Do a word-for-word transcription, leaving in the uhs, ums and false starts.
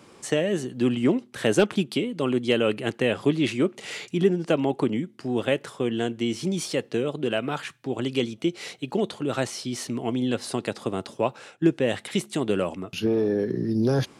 de Lyon, très impliqué dans le dialogue interreligieux. Il est notamment connu pour être l'un des initiateurs de la marche pour l'égalité et contre le racisme en mille neuf cent quatre-vingt-trois, le père Christian Delorme. J'ai une